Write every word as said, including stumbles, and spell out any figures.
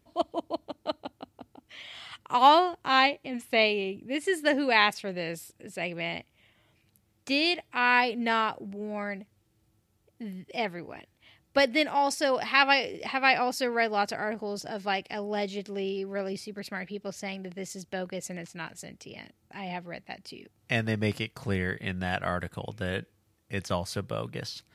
All I am saying, this is the Who Asked for This segment. Did I not warn everyone? But then also, have I have I also read lots of articles of, like, allegedly really super smart people saying that this is bogus and it's not sentient? I have read that too. And they make it clear in that article that it's also bogus.